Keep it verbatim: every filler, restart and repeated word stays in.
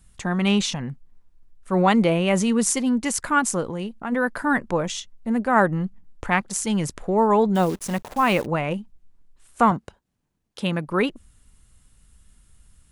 termination. For one day, as he was sitting disconsolately under a currant bush in the garden, practicing his poor old notes in a quiet way, thump, came a great